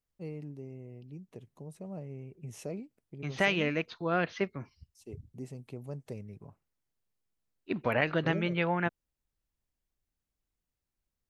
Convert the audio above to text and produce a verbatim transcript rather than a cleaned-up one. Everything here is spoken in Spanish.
El del Inter, ¿cómo se llama? Eh, Inzaghi, Filippo Inzaghi, Inzaghi. el ex jugador, sí, po. Sí, dicen que es buen técnico. Y por algo también Pero llegó a una